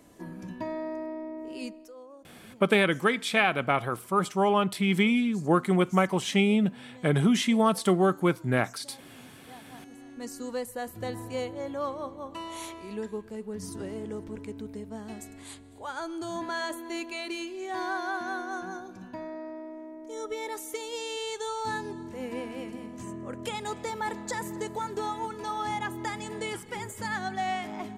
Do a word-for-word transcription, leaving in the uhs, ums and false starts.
But they had a great chat about her first role on T V, working with Michael Sheen, and who she wants to work with next. Me subes hasta el cielo y luego caigo al suelo porque tú te vas cuando más te quería. Te hubiera sido antes, ¿por qué no te marchaste cuando aún no eras tan indispensable?